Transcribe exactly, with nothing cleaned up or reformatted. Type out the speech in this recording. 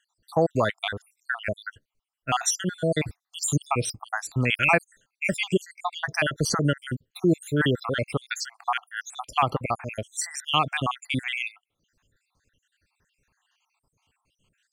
home life I was uh, certainly it's not a surprise to me. I've, if you get back to episode number two or three of the Retro Wrestling Podcast, I'll talk about how she's not been on T V.